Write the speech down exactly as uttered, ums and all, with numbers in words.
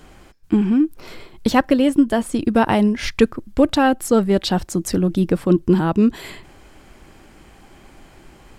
Mhm. Ich habe gelesen, dass Sie über ein Stück Butter zur Wirtschaftssoziologie gefunden haben.